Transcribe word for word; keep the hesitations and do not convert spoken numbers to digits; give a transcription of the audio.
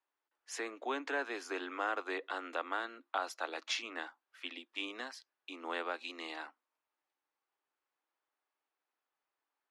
Se encuentra desde el Mar de Andaman hasta la China, Filipinas y Nueva Guinea.